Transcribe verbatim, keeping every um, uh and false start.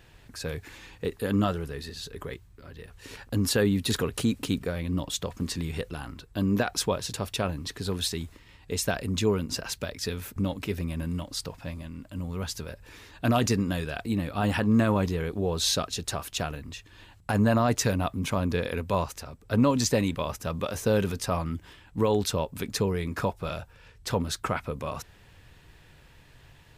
So it, uh, neither of those is a great idea. And so you've just got to keep keep going and not stop until you hit land. And that's why it's a tough challenge, because obviously it's that endurance aspect of not giving in and not stopping and, and all the rest of it. And I didn't know that. You know, I had no idea it was such a tough challenge. And then I turn up and try and do it in a bathtub. And not just any bathtub, but a third of a tonne, roll top, Victorian copper, Thomas Crapper bath.